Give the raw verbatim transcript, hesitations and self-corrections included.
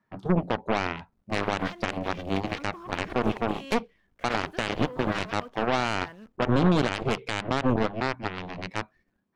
ทุ่มกว่าๆในวันจันทร์วันนี้นะครับหลายคนคงเอ๊ะประหลาดใจนิดนึงนะครับเพราะว่าวันนี้มีหลายเหตุการณ์บ้านเมืองมากมายเลยนะครับ